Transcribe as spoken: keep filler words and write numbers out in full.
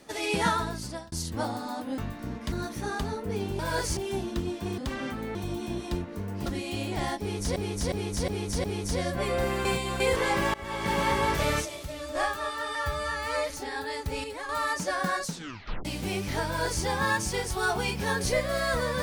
The oss sparen kan follow me. You'll be happy to be to be to be to be to be there. If you like, down at the oss, because us is what we come to.